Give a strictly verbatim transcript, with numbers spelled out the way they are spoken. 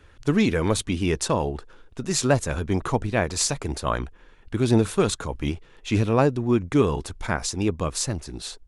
The reader must be here told that this letter had been copied out a second time, because in the first copy she had allowed the word girl to pass in the above sentence.